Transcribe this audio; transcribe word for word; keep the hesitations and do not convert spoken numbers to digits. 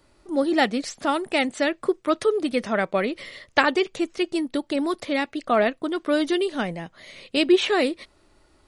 মহিলাদের স্তন ক্যান্সার খুব প্রথম দিকে ধরা পড়ে, তাদের ক্ষেত্রে কিন্তু কেমোথেরাপি করার কোনো প্রয়োজনই হয় না। এ বিষয়ে